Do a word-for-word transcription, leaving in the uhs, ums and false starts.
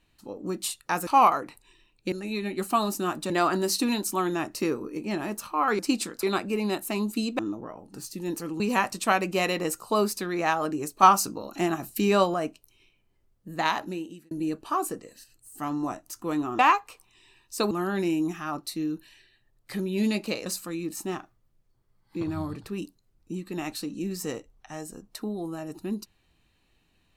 which as a hard. You know, your phone's not, you know, and the students learn that too. You know, it's hard. Teachers, you're not getting that same feedback in the world. The students are, we had to try to get it as close to reality as possible. And I feel like that may even be a positive from what's going on back. So learning how to communicate is for you to snap, you know, or to tweet. You can actually use it as a tool that it's meant to.